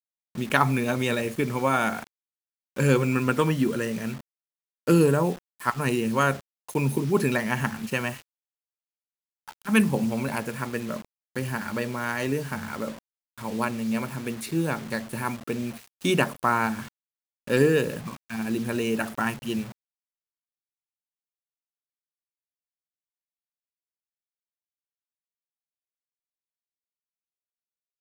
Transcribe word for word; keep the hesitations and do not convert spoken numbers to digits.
มีกล้ามเนื้อมีอะไรขึ้นเพราะว่าเออมันมันมันต้องมีอยู่อะไรอย่างนั้นเออแล้วถามหน่อยว่าคุณคุณพูดถึงแหล่งอาหารใช่ไหมถ้าเป็นผมผมอาจจะทำเป็นแบบไปหาใบไม้หรือหาแบบเถาวัลย์อย่างเงี้ยมาทำเป็นเชือกอยากจะทำเป็นที่ดักปลาเอออ่าริมทะเลดักปลากิน